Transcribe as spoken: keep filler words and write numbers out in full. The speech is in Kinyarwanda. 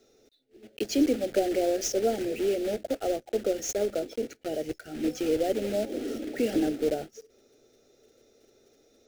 Ikindi muganga yabasobanuriye ni uko abakobwa basabwa kwitwararika mu gihe barimo kwihanagura